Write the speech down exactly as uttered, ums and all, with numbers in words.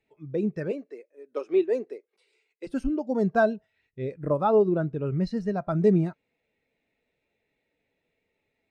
veinte veinte, dos mil veinte. Esto es un documental eh, rodado durante los meses de la pandemia.